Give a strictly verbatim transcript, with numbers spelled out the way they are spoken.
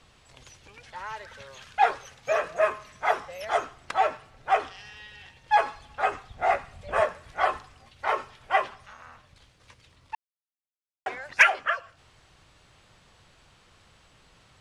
Got it, girl. There.